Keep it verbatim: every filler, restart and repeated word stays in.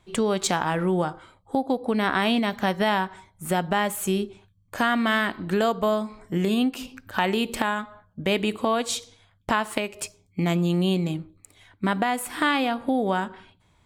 kituo cha Arua. Huku kuna aina kadhaa za basi kama Global, Link, Kalita, Baby Coach, Perfect na nyingine. Mabasi haya huwa